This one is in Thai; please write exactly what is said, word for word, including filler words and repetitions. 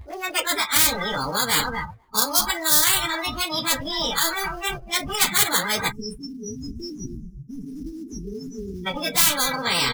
ไม่งั้นแกก็จะอ้างอย่างนี้หรอว่าแบบของงบมันน้อยทำได้แค่นี้ค่ะพี่เอางั้นงั้นงั้นพี่จะคาดหวังอะไรจากพี่แต่พี่จะจ้างน้องทำไมอ่ะ